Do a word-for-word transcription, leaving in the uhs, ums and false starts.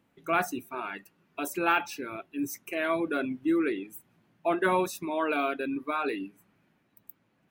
classified as larger in scale than gillies, although smaller than valleys.